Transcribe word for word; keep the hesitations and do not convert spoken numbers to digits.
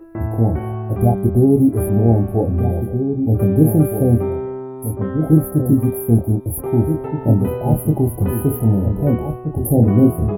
Of course, adaptability is more important now. When conditions change, good strategic thinking is crucial, and with obstacles consistently attempted, determination